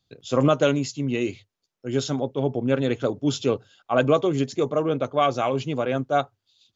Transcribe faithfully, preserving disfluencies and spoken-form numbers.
srovnatelný s tím jejich. Takže jsem od toho poměrně rychle upustil. Ale byla to vždycky opravdu jen taková záložní varianta,